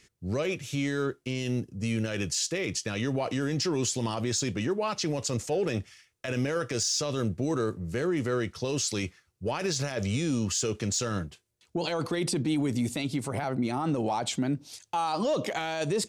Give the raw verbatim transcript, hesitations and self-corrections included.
right here in the United States. Now, you're you're in Jerusalem, obviously, but you're watching what's unfolding at America's southern border very, very closely. Why does it have you so concerned? Well, Eric, great to be with you. Thank you for having me on The Watchman. Uh, look, uh, this